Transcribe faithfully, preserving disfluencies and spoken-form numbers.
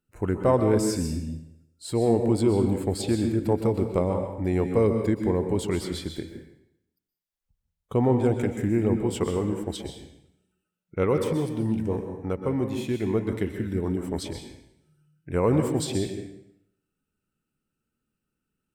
Pour les parts de S C I, seront imposés au revenu foncier les détenteurs de parts n'ayant pas opté pour l'impôt sur les sociétés. Comment bien calculer l'impôt sur le revenu foncier? La loi de finances deux mille vingt n'a pas modifié le mode de calcul des revenus fonciers. Les revenus fonciers